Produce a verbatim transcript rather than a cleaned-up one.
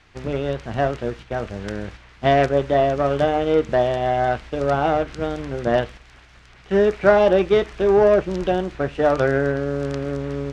with helter-skelter. Every devil done his best to outrun the rest, to try to get to Washington for shelter.